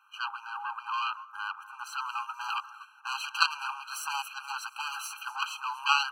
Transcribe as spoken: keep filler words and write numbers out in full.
Sure, we know where we are, uh, within the summit on the mountain. As you're turning, you want me to say a few years again, as if you're watching on nine.